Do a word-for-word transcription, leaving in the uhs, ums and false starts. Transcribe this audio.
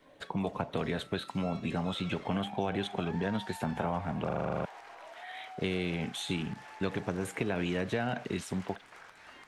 convocatorias, pues como digamos, si yo conozco varios colombianos que están trabajando. Eh, sí, lo que pasa es que la vida ya es un poco